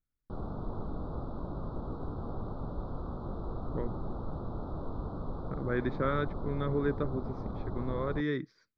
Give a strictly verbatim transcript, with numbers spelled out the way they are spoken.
Bom, vai deixar, tipo, na roleta russa, assim. Chegou na hora e é isso.